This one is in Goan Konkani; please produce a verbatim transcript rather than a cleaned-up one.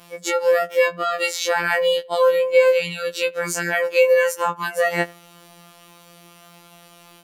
जगभरातल्या बावीस शहरांनी ऑल इंडिया रेडिओचे प्रसारण केंद्र स्थापन झाले.